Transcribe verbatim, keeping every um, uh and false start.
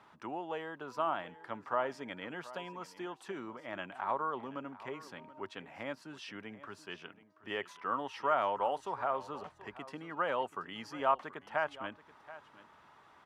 Dual-layer design comprising an inner stainless steel tube and an outer aluminum casing, which enhances shooting precision. The external shroud also houses a Picatinny rail for easy optic attachment